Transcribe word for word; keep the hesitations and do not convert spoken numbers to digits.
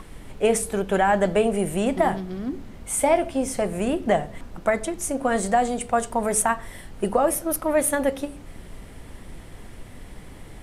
estruturada, bem vivida? Uhum. Sério que isso é vida? A partir de cinco anos de idade a gente pode conversar igual estamos conversando aqui.